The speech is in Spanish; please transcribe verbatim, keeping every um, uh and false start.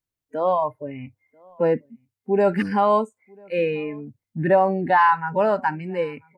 todo fue, fue puro caos, eh, bronca, me acuerdo también de,